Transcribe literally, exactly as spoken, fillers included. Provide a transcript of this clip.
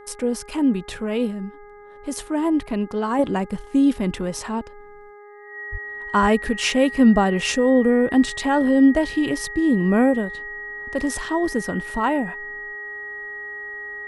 Mistress can betray him. His friend can glide like a thief into his hut. I could shake him by the shoulder and tell him that he is being murdered, that his house is on fire.